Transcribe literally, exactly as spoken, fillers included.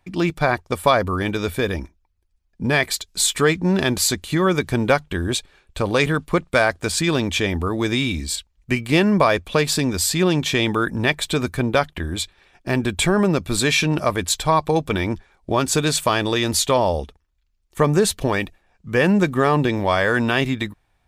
Tightly pack the fiber into the fitting. Next, straighten and secure the conductors to later put back the sealing chamber with ease. Begin by placing the sealing chamber next to the conductors and determine the position of its top opening once it is finally installed. From this point, bend the grounding wire ninety degrees